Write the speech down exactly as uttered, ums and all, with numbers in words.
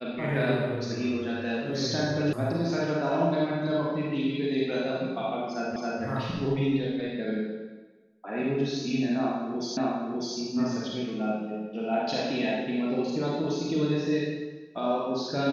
कभी अरे क्या बिल्कुल सही हो जाता है, तो इस टाइम पर मैं तुम्हें सच बता रहा हूँ, मैं मतलब अपने टीवी पे देख रहा था अपने पापा के साथ साथ बैठ हाँ के, वो भी इंजॉय कर रहे थे। भाई वो जो सीन है ना, वो सीन ने हाँ सच में रुला दिया, जो लाचार की एक्टिंग, मतलब उसके बाद तो उसी की वजह से अ, उसका